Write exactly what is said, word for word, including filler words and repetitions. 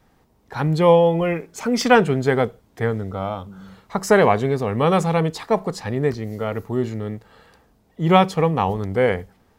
감정을 상실한 존재가 되었는가, 음. 학살의 와중에서 얼마나 사람이 차갑고 잔인해진가를 보여주는 일화처럼 나오는데